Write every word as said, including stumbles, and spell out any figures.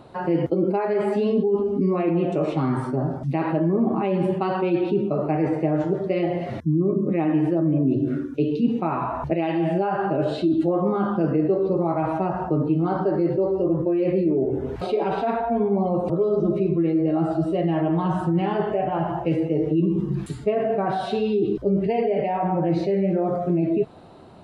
în care singur nu ai nicio șansă. Dacă nu ai în spate o echipă care să te ajute, nu realizăm nimic. Echipa realizată și formată de doctorul Arafat, continuată de doctorul Boieriu și așa cum rozul fibulei de la Susene a rămas nealterat peste timp, sper ca și încrederea mureșenilor în echipă